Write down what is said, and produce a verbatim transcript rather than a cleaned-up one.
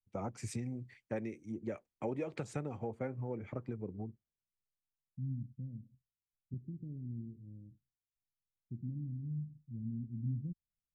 ده عكس سين يعني يا- او دي اكتر سنه هو فعلا هو اللي حرك ليفربول. مم. فعلا. بس انت يعني آه، تتمنى مين يعني بالنسبه